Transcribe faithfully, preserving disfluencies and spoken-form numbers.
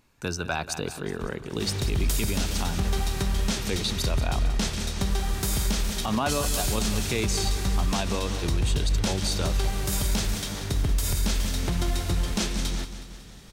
There's the backstay for your rig, at least to give you, give you enough time to figure some stuff out. On my boat, that wasn't the case. On my boat, it was just old stuff.